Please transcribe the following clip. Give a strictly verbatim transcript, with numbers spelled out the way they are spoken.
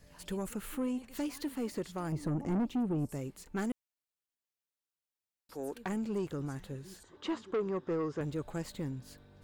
to offer free face-to-face advice on energy rebates, management support and legal matters. Just bring your bills and your questions.